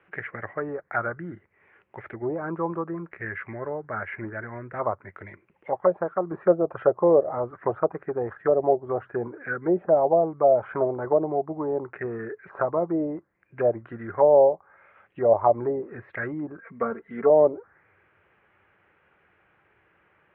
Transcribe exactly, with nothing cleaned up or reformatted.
کشورهای عربی گفتگوی انجام دادیم که شما را به شنیدن آن دعوت میکنیم. آقای سیقل بسیار زیاد تشکر از فرصتی که در اختیار ما گذاشتین. میشه اول به شنوندگان ما بگوین که سبب درگیری ها یا حمله اسرائیل بر ایران